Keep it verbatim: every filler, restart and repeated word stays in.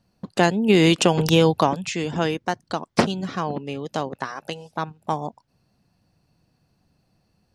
緊與仲要趕住去北角天后廟道打乒乓波